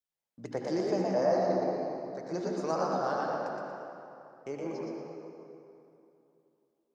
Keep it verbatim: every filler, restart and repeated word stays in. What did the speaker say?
بتكلفة أقل، تكلفة صناعتها عنك. هي دي المشكلة.